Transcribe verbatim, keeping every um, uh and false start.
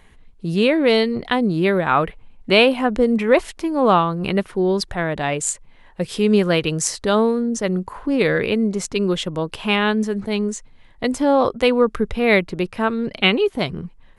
Year in and year out, they have been drifting along in a fool's paradise, accumulating stones and queer, indistinguishable cans and things until they were prepared to become anything,